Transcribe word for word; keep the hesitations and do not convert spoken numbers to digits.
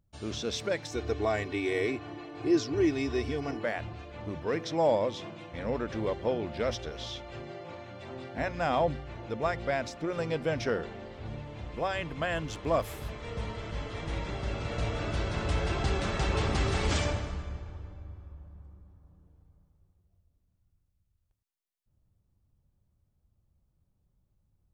who suspects that the blind D A is really the human bat who breaks laws in order to uphold justice. And now, the Black Bat's thrilling adventure, Blind Man's Bluff.